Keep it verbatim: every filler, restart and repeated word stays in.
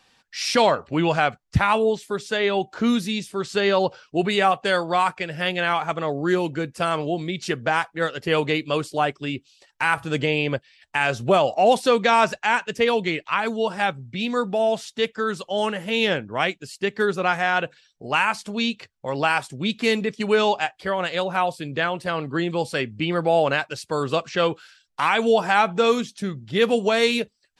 sharp. We will have towels for sale, koozies for sale. We'll be out there rocking, hanging out, having a real good time. We'll meet you back there at the tailgate, most likely after the game as well. Also, guys, at the tailgate, I will have Beamer Ball stickers on hand, right? The stickers that I had last week or last weekend, if you will, at Carolina Ale House in downtown Greenville, say Beamer Ball and at the Spurs Up Show. I will have those to give away